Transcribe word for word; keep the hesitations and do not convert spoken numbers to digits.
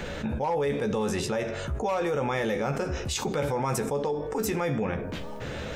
Huawei P douăzeci Lite cu o alioră mai elegantă și cu performanțe foto puțin mai bune.